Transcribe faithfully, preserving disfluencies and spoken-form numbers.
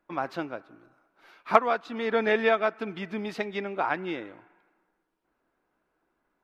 마찬가지입니다. 하루아침에 이런 엘리야 같은 믿음이 생기는 거 아니에요.